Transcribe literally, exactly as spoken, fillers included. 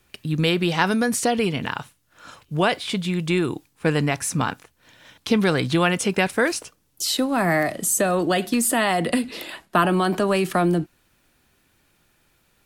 You maybe haven't been studying enough. What should you do for the next month? Kimberly, do you want to take that first? Sure. So like you said, about a month away from the